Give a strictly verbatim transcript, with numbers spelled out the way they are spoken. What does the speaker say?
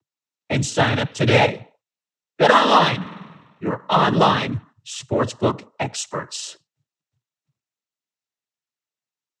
and sign up today. BetOnline, your online sportsbook experts.